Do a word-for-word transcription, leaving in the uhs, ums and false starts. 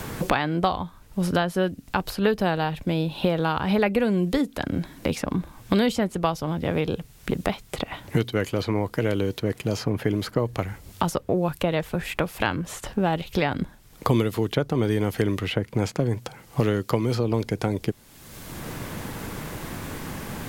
på en dag. Och så där, så absolut har jag lärt mig hela, hela grundbiten. Liksom. Och nu känns det bara som att jag vill bli bättre. Utvecklas som åkare eller utvecklas som filmskapare? Alltså åkare först och främst, verkligen. Kommer du fortsätta med dina filmprojekt nästa vinter? Har du kommit så långt i tanke?